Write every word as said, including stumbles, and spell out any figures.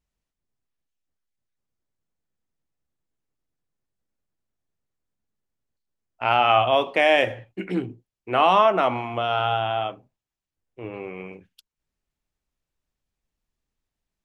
À, ok. Nó nằm à, ừm,